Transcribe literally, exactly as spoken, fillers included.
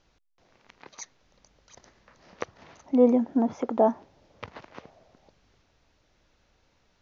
лиля навсегда